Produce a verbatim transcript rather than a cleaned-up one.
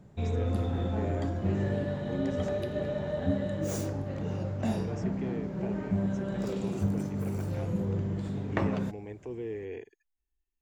extremadamente muy necesario para la vida. Ahora sí que tal vez se te antojó pues hipermercado y al momento de